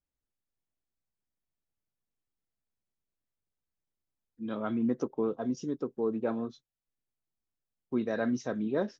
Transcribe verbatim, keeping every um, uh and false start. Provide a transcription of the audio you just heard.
No, a mí me tocó, a mí sí me tocó, digamos, cuidar a mis amigas